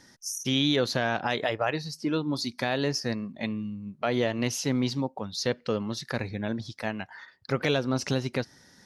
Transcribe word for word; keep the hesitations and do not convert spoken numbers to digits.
Sí, o sea, hay, hay varios estilos musicales en, en, vaya, en ese mismo concepto de música regional mexicana. Creo que las más clásicas